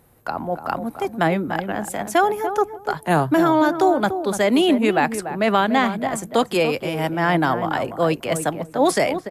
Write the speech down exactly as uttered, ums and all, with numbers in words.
mukaan, mutta nyt mä ymmärrän sen. Se on ihan totta. Joo. Mehän ollaan tuunattu se niin hyväksi, kun me vaan nähdään se. Toki ei, eihän me aina olla oikeassa, mutta usein.